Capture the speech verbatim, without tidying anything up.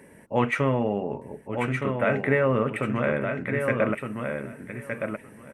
Ocho, ocho en total, creo, de ocho, nueve, tendré que sacar la, tendré que sacar la